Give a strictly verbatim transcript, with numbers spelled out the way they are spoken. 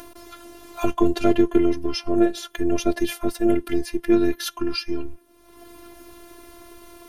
al contrario que los bosones que no satisfacen el principio de exclusión.